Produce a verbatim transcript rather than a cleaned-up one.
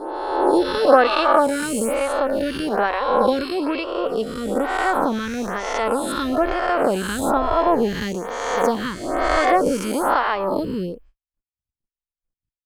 ବର୍ଗୀକରଣ ବିଷୟ ପଦ୍ଧତି ଦ୍ୱାରା ବର୍ଗଗୁଡ଼ିକୁ ଏକ ବୃତ୍ତ ସମାନ ଢାଞ୍ଚାରେ ସଂଗଠିତ କରିବା ସମ୍ଭବ ହୋଇପାରେ, ଯାହା ଖୋଜାଖୋଜିରେ ସହାୟକ ହୁଏ।